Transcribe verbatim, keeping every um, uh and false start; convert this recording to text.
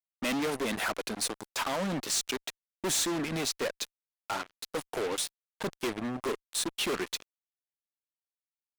Many of the inhabitants of the town and district who soon in his debt, and, of course, had given good security.